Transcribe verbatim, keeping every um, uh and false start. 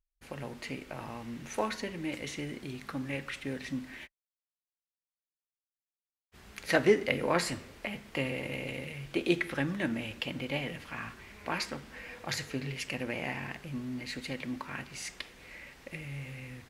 får lov til at fortsætte med at sidde i kommunalbestyrelsen. Så ved jeg jo også, at øh, det ikke vrimler med kandidater fra Brastrup, og selvfølgelig skal der være en socialdemokratisk øh,